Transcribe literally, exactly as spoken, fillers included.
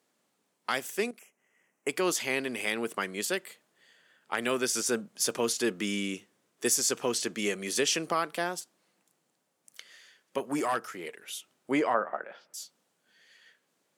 I think it goes hand in hand with my music. I know this is a, supposed to be this is supposed to be a musician podcast, but we are creators. We are artists.